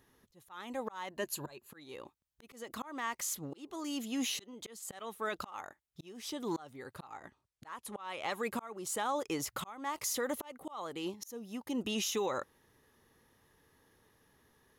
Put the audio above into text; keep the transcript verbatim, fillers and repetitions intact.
to find a ride that's right for you. Because at CarMax, we believe you shouldn't just settle for a car. You should love your car. That's why every car we sell is CarMax certified quality, so you can be sure